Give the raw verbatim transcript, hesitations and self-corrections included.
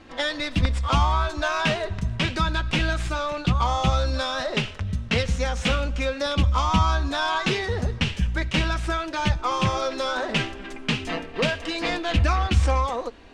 And if it's all night, we're gonna kill a sound all night. Yes, your sound kill them all night. We kill a sound guy all night. Working in the dancehall.